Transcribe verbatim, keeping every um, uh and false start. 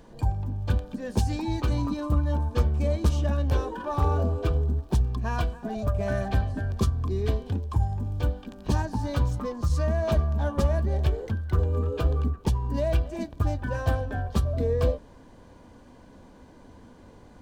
to see the unification of all Africans. Yeah. Has it been said already? Let it be done. Yeah.